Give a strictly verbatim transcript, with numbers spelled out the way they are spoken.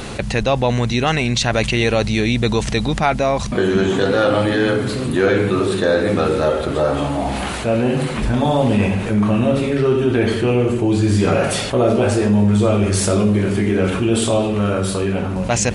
ابتدا با مدیران این شبکه رادیویی به گفتگو پرداخت. پژوهش کرده الان یه جایی درست کردیم برای ضبط برنامه. در تمام امکانات این رادیو در اختیار فوزی زیارتی. حالا از بحث امام رضا علیه السلام گرفته که در طول سال و سایر